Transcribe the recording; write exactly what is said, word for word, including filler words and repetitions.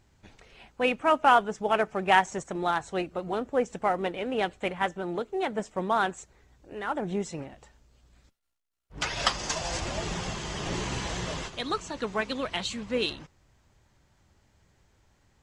Well, you profiled this water for gas system last week, but one police department in the upstate has been looking at this for months. Now they're using it. It looks like a regular S U V.